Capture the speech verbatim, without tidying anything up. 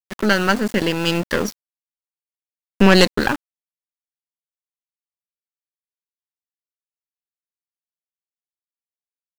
moléculas, masas, elementos. Molécula.